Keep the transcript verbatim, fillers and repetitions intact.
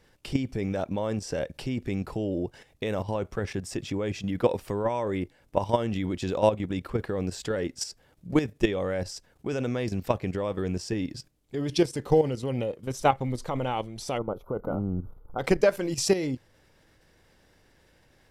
keeping that mindset, keeping cool in a high-pressured situation. You've got a Ferrari behind you, which is arguably quicker on the straights, with D R S, with an amazing fucking driver in the seats. It was just the corners, wasn't it? Verstappen was coming out of them so much quicker. Mm. I could definitely see